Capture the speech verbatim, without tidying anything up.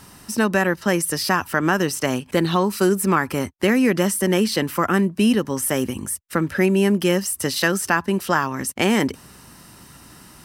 There's no better place to shop for Mother's Day than Whole Foods Market. They're your destination for unbeatable savings, from premium gifts to show-stopping flowers and